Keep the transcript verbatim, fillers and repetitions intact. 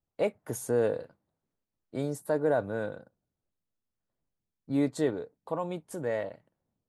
X、インスタグラム、YouTube。このみっつで